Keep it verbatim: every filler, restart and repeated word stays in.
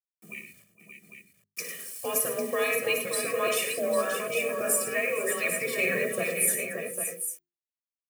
Awesome. Well, Brian, thank you so much for being with us today. We really appreciate your insights.